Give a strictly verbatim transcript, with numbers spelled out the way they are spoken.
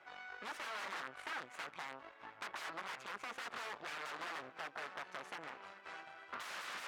我是愛民，歡迎收聽。不過以下請先收聽由劉耀玲報告國際新聞。